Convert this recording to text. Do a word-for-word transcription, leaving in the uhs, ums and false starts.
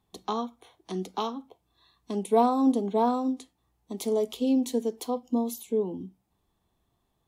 and up and up, and round and round, until I came to the topmost room.